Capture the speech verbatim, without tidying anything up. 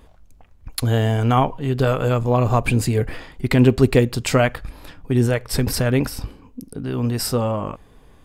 Uh, now you have a lot of options here. You can duplicate the track with the exact same settings on this uh,